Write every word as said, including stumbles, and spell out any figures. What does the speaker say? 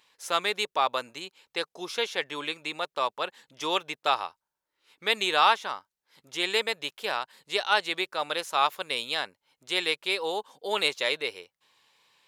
समें दी पाबंदी ते कुशल शेड्यूलिंग दी म्हत्ता उप्पर जोर दित्ता हा। में निराश आं जेल्लै में दिक्खेआ जे अजें बी कमरे साफ नेईं हैन जेल्लै के ओह् होने चाहिदे हे।